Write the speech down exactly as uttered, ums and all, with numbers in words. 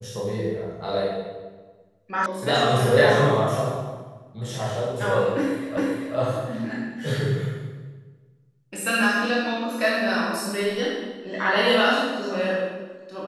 مش طبيعي عليا. مع لا انا مش بتضايق عشان ما بعرفش اقرا، مش عشان اه. صغير. اه. استنى احكي لك موقف كان عنصريا عليا بقى عشان كنت صغيرة. كنت